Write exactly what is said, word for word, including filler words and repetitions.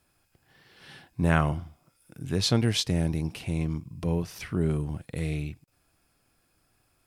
Now, this understanding came both through a